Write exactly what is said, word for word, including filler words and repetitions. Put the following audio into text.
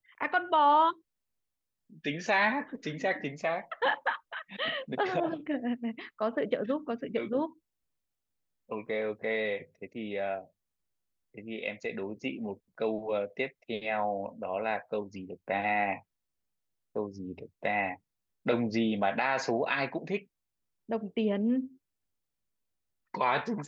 À con bò. Chính xác, chính xác, chính xác. Được không? Có sự trợ giúp, có sự trợ Ừ, giúp. ok ok. Thế thì ờ, thế thì em sẽ đố chị một câu ờ, tiếp theo, đó là câu gì được ta? Câu gì được ta? Đồng gì mà đa số ai cũng thích? Đồng tiền. Quá chính